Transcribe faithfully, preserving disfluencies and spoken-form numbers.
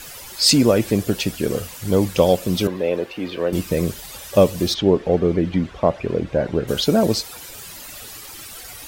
sea life in particular. No dolphins or manatees or anything of this sort, although they do populate that river. So that was